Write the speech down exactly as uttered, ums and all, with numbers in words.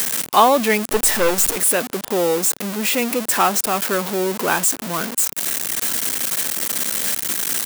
All drank the toast except the Poles, and Grushenka tossed off her whole glass at once.